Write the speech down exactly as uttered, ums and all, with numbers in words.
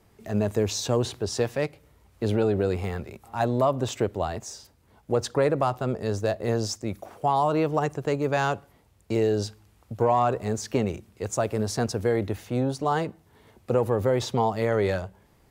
and that they're so specific is really, really handy. I love the strip lights. What's great about them is that is the quality of light that they give out is broad and skinny. It's like, in a sense, a very diffused light, but over a very small area,